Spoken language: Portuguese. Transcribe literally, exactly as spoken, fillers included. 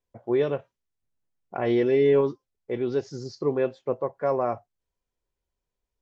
capoeira, aí ele, ele usa esses instrumentos para tocar lá.